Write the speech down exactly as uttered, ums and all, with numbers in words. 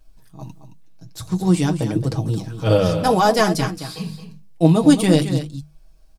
或许他本人不同意了。呃，那我要这样讲，我们会觉得以